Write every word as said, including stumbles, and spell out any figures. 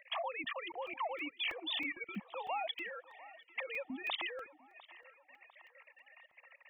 twenty twenty-one twenty-two season, so last year, coming up this year.